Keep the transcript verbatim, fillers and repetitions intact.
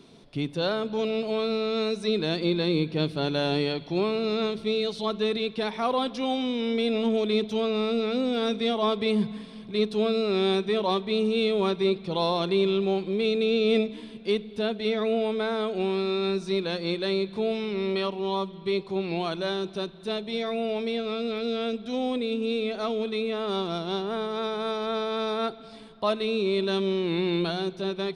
كتاب أنزل إليك فلا يكن في صدرك حرج منه لتنذر به لتنذر به وذكرى للمؤمنين اتبعوا ما أنزل إليكم من ربكم ولا تتبعوا من دونه أولياء قليلا ما تذكرون